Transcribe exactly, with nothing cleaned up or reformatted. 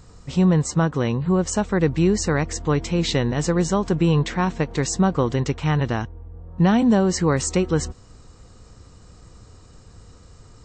human smuggling who have suffered abuse or exploitation as a result of being trafficked or smuggled into Canada. nine Those who are stateless